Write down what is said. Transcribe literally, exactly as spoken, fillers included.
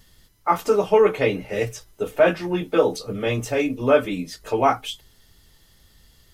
After the hurricane hit, the federally built and maintained levees collapsed.